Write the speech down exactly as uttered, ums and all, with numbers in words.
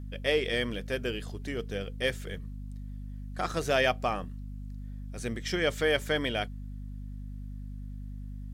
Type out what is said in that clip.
איי אם לתדר איכותי יותר, אף אם. ככה זה היה פעם. אז הם ביקשו יפה יפה מילה.